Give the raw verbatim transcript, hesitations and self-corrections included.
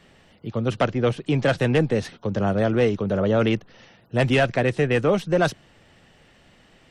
Y con dos partidos intrascendentes contra la Real B y contra el Valladolid, la entidad carece de dos de las